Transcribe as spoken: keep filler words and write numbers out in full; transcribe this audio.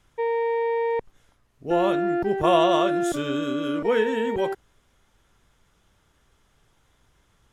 万古磐石为我